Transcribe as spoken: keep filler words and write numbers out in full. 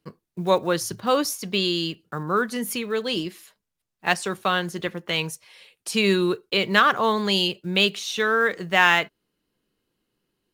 what was supposed to be emergency relief, ESSER funds and different things, to it not only make sure that